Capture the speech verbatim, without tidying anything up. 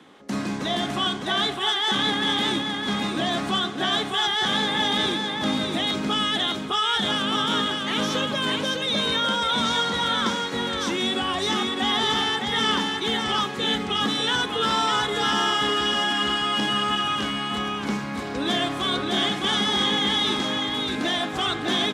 Levantai, vem, levantai, vem, vem para fora, é chegando a minha hora, tirai a pedra e contemplarei a glória. Levantai, vem, levantai,